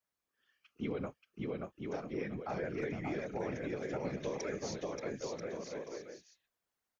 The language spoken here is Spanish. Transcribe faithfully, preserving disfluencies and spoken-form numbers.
Y bueno, y bueno, y también haber revivido el revivido de Ferran Torres, Torres, Torres, Torres.